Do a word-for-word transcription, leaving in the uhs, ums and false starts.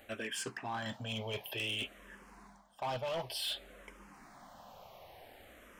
Uh, they've supplied me with the five ounce